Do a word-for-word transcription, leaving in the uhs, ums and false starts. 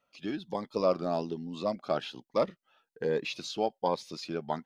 döviz bankalardan aldığımız zam karşılıklar e, işte swap vasıtasıyla bank